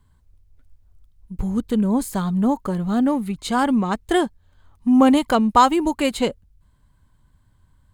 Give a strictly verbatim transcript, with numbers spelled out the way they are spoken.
ભૂતનો સામનો કરવાનો વિચાર માત્ર મને કંપાવી મૂકે છે.